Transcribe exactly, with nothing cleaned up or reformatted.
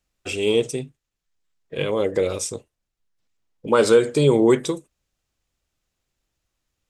Gente, é uma graça. O mais velho tem oito,